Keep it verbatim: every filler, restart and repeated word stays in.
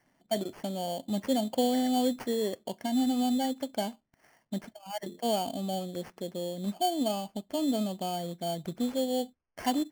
やっぱりその、もちろん公園を打つお金の問題とか、もちろんあるとは思うんですけど、日本はほとんどの場合が劇場を借り